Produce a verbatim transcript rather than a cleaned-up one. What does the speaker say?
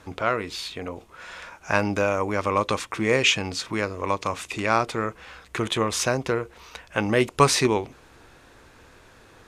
in Paris, you know. And uh, we have a lot of creations, we have a lot of theater, cultural center, and make possible